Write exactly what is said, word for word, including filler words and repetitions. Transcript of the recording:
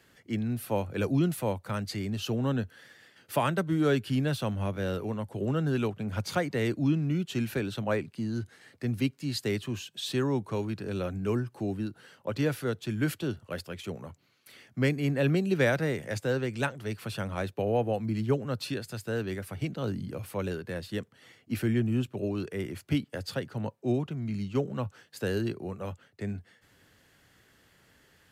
inden for, eller uden for karantænezonerne. For andre byer i Kina, som har været under coronanedlukning, har tre dage uden nye tilfælde som regel givet den vigtige status zero covid eller nul covid, og det har ført til løftede restriktioner. Men en almindelig hverdag er stadigvæk langt væk fra Shanghais borgere, hvor millioner tirsdag stadigvæk er forhindret i at forlade deres hjem. Ifølge nyhedsbureauet A F P er tre komma otte millioner stadig under den